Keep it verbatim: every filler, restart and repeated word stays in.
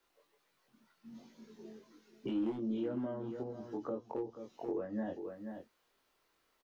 Iyi niyo mpamvu mvuga ko ku Banyari